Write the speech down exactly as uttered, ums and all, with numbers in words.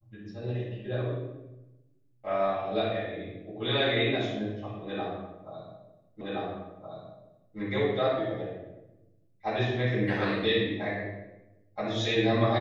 بالنسبه لنا كانت كبيره قوي. فلا يعني، وكلنا جايين عشان نفرح ونلعب ونلعب. من الجو بتاعها بيبقى حلو. محدش فينا كان كان متضايق من حاجه، محدش شايل هم